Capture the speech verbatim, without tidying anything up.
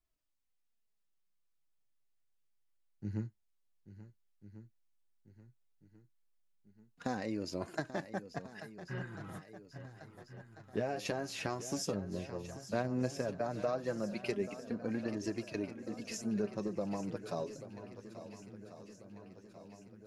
Hı hı. Hı hı. Hı hı. Hı hı. Hı hı. Hı hı. Ha iyi o zaman. Ha iyi o zaman. Ha iyi o zaman. Ha iyi o zaman. Ha iyi o zaman. Ya şans şanslısın o zaman. Ben mesela ben Dalyan'a bir kere gittim. Ölüdeniz'e bir kere gittim. İkisinin de tadı damağımda kaldı.